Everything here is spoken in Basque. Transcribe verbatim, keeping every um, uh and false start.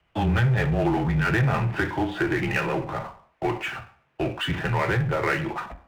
Honen hemoglobinaren antzeko zeregina dauka, hotsa, oxigenoaren garraioa.